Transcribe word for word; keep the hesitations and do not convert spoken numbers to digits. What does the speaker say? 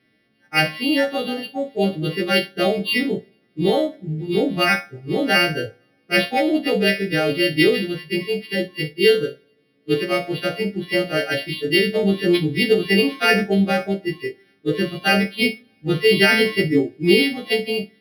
Assim é a tua zona de conforto. Você vai dar um tiro no, no vácuo, no nada. Mas como o teu background é Deus, você tem cem por cento de certeza, você vai apostar cem por cento as fichas dele, então você não duvida, você nem sabe como vai acontecer. Você só sabe que você já recebeu, mesmo sem ter